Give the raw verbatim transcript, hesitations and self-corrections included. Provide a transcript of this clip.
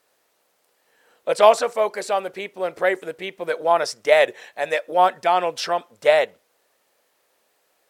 Let's also focus on the people and pray for the people that want us dead and that want Donald Trump dead.